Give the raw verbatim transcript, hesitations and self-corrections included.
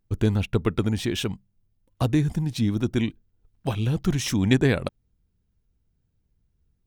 കുടുംബത്തെ നഷ്ടപ്പെട്ടതിനുശേഷം അദ്ദേഹത്തിന്റെ ജീവിതത്തിൽ വല്ലാത്തൊരു ശൂന്യതയാണ്.